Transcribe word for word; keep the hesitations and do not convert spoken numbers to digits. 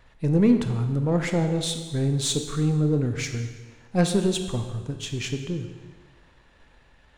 In the meantime, the Marchioness reigns supreme in the nursery, as it is proper that she should do.